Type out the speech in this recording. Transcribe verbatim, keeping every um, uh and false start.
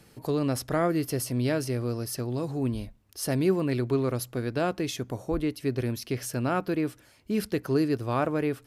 Коли насправді ця сім'я з'явилася у Лагуні. Самі вони любили розповідати, що походять від римських сенаторів і втекли від варварів